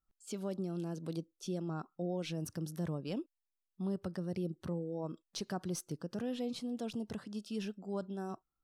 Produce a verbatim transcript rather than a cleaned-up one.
Сегодня у нас будет тема о женском здоровье. Мы поговорим про чекап-листы, которые женщины должны проходить ежегодно,